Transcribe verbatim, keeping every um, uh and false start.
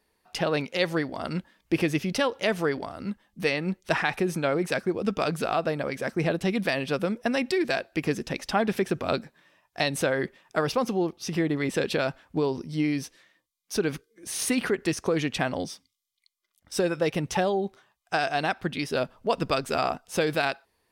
telling everyone, because if you tell everyone, then the hackers know exactly what the bugs are, they know exactly how to take advantage of them, and they do that because it takes time to fix a bug. And so a responsible security researcher will use sort of secret disclosure channels so that they can tell uh, an app producer what the bugs are, so that